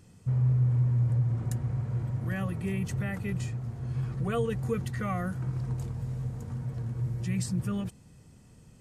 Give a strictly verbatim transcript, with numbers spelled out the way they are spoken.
Rally gauge package. Well-equipped car. Jason Phillips.